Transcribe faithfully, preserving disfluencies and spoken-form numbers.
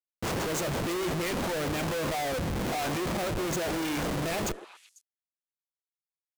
was a big hit for a number of our uh, new partners that we met.